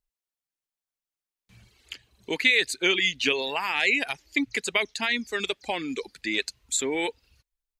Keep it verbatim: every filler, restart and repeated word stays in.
Okay, it's early July. I think it's about time for another pond update. So,